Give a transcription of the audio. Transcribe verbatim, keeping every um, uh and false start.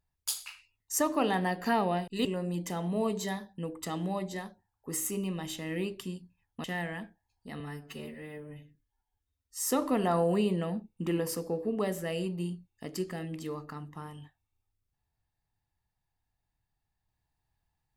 Soko la Nakawa liko kilomita moja nukta moja kusini mashariki mwa biashara ya Makerere. Soko la Owino ndilo soko kubwa zaidi katika mji wa Kampala.